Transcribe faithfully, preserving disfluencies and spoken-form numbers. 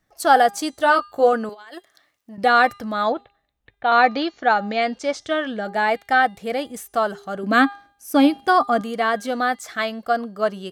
चलचित्र Cornwall, Dartmouth, Cardiff र Manchester लगायतका धेरै स्थलहरूमा संयुक्त अधिराज्यमा छायाङ्कन गरिएको छ।